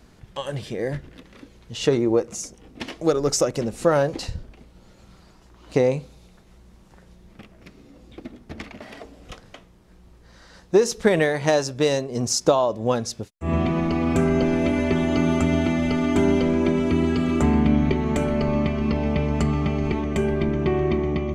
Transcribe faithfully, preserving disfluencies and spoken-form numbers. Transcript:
on here and show you what's what it looks like in the front. Okay. This printer has been installed once before.